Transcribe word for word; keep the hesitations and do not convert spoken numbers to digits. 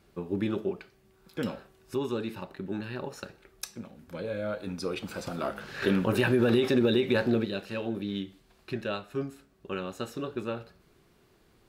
Rubinrot. Genau. So soll die Farbgebung nachher auch sein. Genau, weil er ja in solchen Fässern lag. In und wir haben überlegt und überlegt, wir hatten glaube ich Erklärungen wie Kinter fünf oder was hast du noch gesagt?